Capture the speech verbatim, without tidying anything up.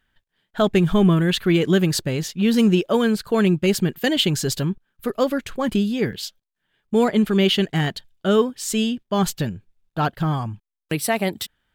helping homeowners create living space using the Owens Corning basement finishing system for over twenty years. More information at o c boston dot com. twenty-second